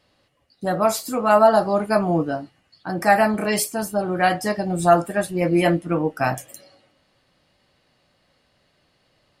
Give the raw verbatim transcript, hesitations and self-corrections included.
Llavors trobava la gorga muda, encara amb restes de l'oratge que nosaltres li havíem provocat.